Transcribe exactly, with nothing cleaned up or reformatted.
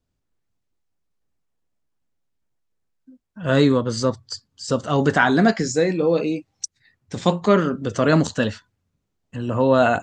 ايوه بالظبط بالظبط، او بتعلمك ازاي اللي هو ايه، تفكر بطريقه مختلفه. اللي هو